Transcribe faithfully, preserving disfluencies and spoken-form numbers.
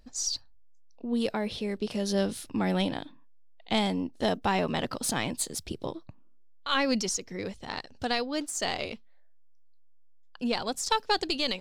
We are here because of Marlena and the biomedical sciences people. I would disagree with that, but I would say, yeah, let's talk about the beginning.